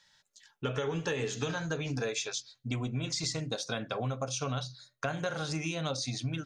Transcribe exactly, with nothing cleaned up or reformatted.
La pregunta és d'on han de vindre eixes díhuit mil sis-centes trenta-una persones que han de residir en els sis mil